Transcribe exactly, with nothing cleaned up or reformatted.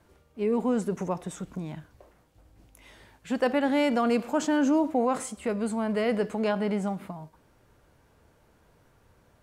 et heureuse de pouvoir te soutenir. Je t'appellerai dans les prochains jours pour voir si tu as besoin d'aide pour garder les enfants.